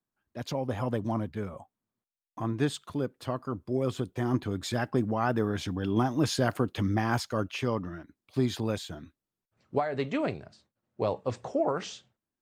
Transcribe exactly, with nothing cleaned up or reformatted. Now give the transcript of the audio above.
That's all the hell they want to do. On this clip, Tucker boils it down to exactly why there is a relentless effort to mask our children. Please listen. Why are they doing this? Well, of course,